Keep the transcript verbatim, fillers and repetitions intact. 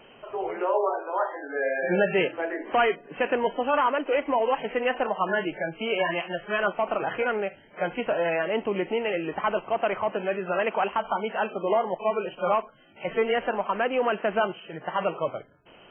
اللي هو النواحي الماديه. طيب سياده المستشار عملتوا ايه في موضوع حسين ياسر محمدي؟ كان في يعني احنا سمعنا الفتره الاخيره ان كان في يعني انتوا الاثنين الاتحاد القطري خاطب نادي الزمالك وقال هدفع مئة ألف دولار مقابل اشتراك حسين ياسر محمدي وما التزمش الاتحاد القطري.